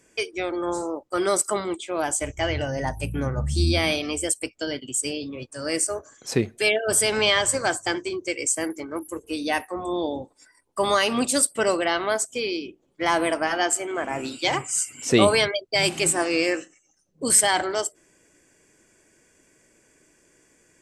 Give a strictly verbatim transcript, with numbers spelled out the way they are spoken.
Yo no conozco mucho acerca de lo de la tecnología en ese aspecto del diseño y todo eso, Sí, pero se me hace bastante interesante, ¿no? Porque ya como, como hay muchos programas que la verdad hacen maravillas, sí, obviamente hay que saber usarlos